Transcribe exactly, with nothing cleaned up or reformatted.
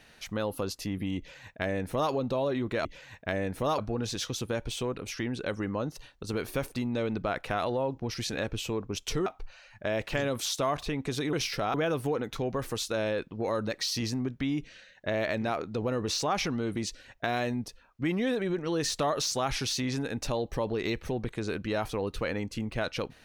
Schmelfuzz T V, and for that one dollar you'll get and for that a bonus exclusive episode of streams every month. There's about fifteen now in the back catalogue. Most recent episode was Tour, uh, kind of starting because it was trap. We had a vote in October for uh, what our next season would be, uh, and that the winner was slasher movies, and we knew that we wouldn't really start slasher season until probably April because it would be after all the twenty nineteen catch up.